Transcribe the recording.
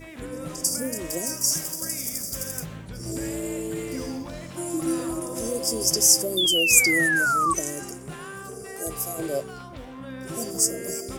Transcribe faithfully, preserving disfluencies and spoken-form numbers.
Accused a stranger of stealing your handbag. Then found it innocently.